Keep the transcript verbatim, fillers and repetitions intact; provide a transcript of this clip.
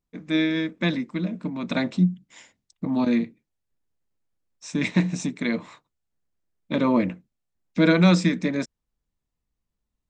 de película, como tranqui, como de, sí, sí creo, pero bueno, pero no, sí, tienes,